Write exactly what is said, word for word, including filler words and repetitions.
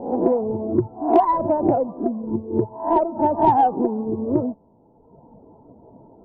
ya ta kanki har ta kafu